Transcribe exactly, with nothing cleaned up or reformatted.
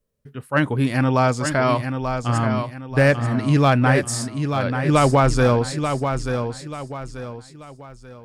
Frankel, he analyzes Frankel, how he analyzes um, how analyzes that um, and Eli Knights, and Eli Knights, Eli Wiesels, Eli Wiesels, Eli Wiesels, Eli Wiesels.